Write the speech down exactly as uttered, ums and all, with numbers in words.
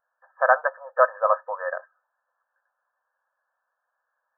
seran definitoris de les fogueres.